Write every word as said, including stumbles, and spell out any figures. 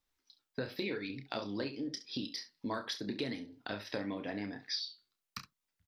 The theory of latent heat marks the beginning of thermodynamics.